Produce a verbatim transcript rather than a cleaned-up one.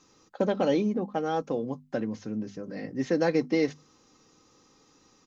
かだからいいのかなと思ったりもするんですよね。実際投げて、